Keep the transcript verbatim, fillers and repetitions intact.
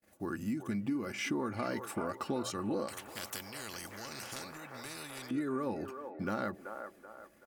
where you can do a short hike for a closer look at the nearly one hundred million year old Niobrara.